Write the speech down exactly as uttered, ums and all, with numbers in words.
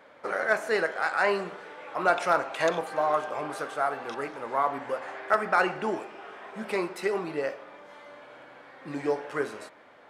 Like I say, like I, I ain't, I'm not trying to camouflage the homosexuality, the rape, and the robbery, but everybody do it. You can't tell me that New York prisons